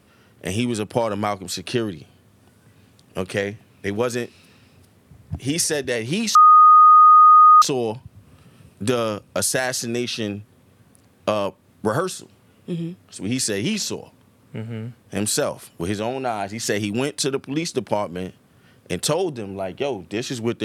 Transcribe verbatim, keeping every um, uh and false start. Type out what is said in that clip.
and he was a part of Malcolm's security. Okay? They wasn't... He said that he saw the assassination uh, rehearsal. Mm-hmm. That's what he said he saw mm-hmm. himself with his own eyes. He said he went to the police department and told them, like, yo, this is what